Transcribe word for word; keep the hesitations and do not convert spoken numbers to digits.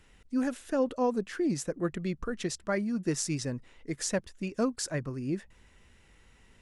You have felled all the trees that were to be purchased by you this season, except the oaks, I believe."